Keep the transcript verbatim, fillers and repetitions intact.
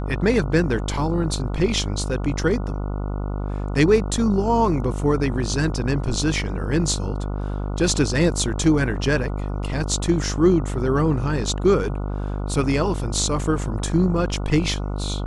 It may have been their tolerance and patience that betrayed them. They wait too long before they resent an imposition or insult. Just as ants are too energetic and cats too shrewd for their own highest good, so the elephants suffer from too much patience.